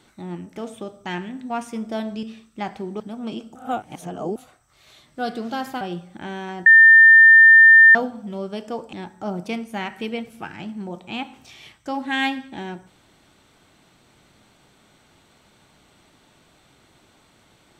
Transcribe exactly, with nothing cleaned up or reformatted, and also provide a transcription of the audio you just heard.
À, câu số tám, Washington đi là thủ đô nước Mỹ. Sở lấu. Rồi chúng ta sang à, đâu nối với câu à, ở trên giá phía bên phải một F. Câu hai, à,